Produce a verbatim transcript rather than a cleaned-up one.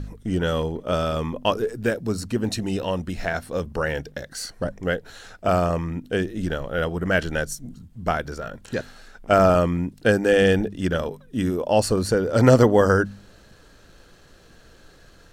you know, um, that was given to me on behalf of brand X. Right. Right. Um, you know, and I would imagine that's by design. Yeah. Um, and then, you know, you also said another word.